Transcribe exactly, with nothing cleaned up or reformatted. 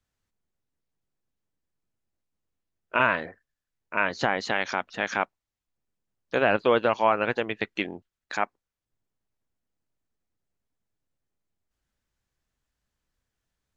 อ่าอ่าใช่ใช่ครับใช่ครับแต่แต่ละตัวละครมันก็จะมีสกินครับ